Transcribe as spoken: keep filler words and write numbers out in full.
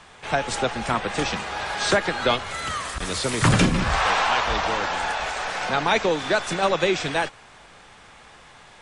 type of stuff in competition. Second dunk in the semifinal. Michael Jordan. Now Michael got some elevation that